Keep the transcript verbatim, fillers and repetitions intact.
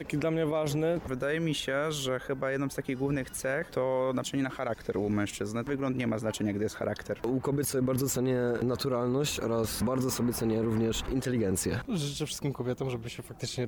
Taki dla mnie ważny. Wydaje mi się, że chyba jedną z takich głównych cech to znaczenie na charakter u mężczyzn. Wygląd nie ma znaczenia, gdy jest charakter. U kobiet sobie bardzo cenię naturalność oraz bardzo sobie cenię również inteligencję. Życzę wszystkim kobietom, żeby się faktycznie